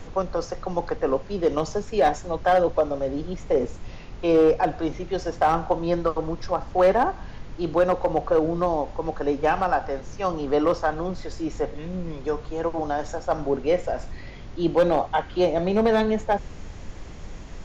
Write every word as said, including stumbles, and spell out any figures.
entonces como que te lo pide. No sé si has notado cuando me dijiste que al principio se estaban comiendo mucho afuera y bueno, como que uno como que le llama la atención y ve los anuncios y dice, mmm, yo quiero una de esas hamburguesas. Y bueno, aquí a mí no me dan estas